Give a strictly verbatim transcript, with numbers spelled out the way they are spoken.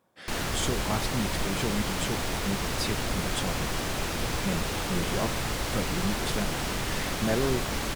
Så resten af ekspeditionen de to meter tæt under toppen, men nåede de op, før de endnu forsvandt. Mallory